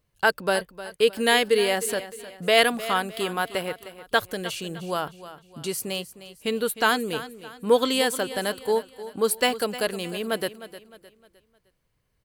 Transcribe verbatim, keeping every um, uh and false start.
اکبر ایک نائب ریاست بیرم خان کے ماتحت تخت نشین ہوا جس نے ہندوستان میں مغلیہ سلطنت کو مستحکم کرنے میں مدد